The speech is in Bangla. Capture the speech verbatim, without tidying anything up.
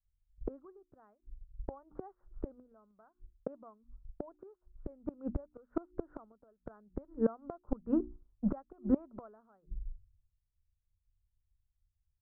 এগুলি প্রায় পঞ্চাশ সেমি লম্বা এবং পঁচিশ সেন্টিমিটার প্রশস্ত সমতল প্রান্তের লম্বা খুঁটি, যাকে ব্লেড বলা হয়।